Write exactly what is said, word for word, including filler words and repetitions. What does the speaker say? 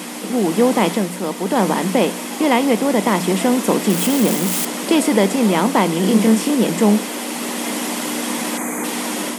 务优待政策不断完备，越来越多的大学生走进军营。这次的近两百名应征青年中，